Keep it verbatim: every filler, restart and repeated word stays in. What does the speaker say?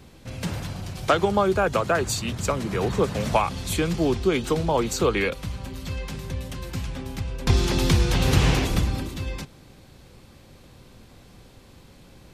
白宫贸易代表戴琪将与刘鹤通话，宣布对中贸易策略。